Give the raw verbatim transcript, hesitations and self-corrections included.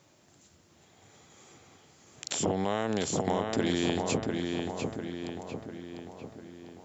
цунами смотреть